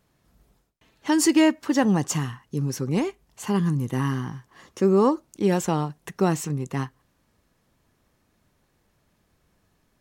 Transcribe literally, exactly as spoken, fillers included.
현숙의 포장마차, 이무송의 사랑합니다. 두 곡 이어서 듣고 왔습니다.